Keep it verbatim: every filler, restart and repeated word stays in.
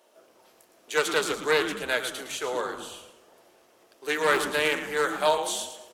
just as a bridge connects two shores. Leroy's name here helps